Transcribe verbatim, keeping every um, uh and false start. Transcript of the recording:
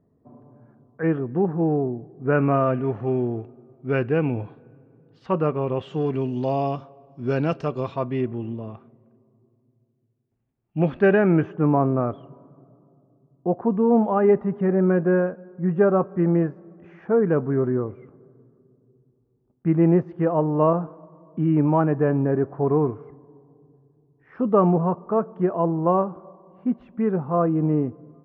irduhu ve maluhu ve demuh. Sadaka Resulullah ve netaka Habibullah. Muhterem Müslümanlar, okuduğum ayeti kerimede Yüce Rabbimiz şöyle buyuruyor: biliniz ki Allah iman edenleri korur. Şu da muhakkak ki Allah hiçbir haini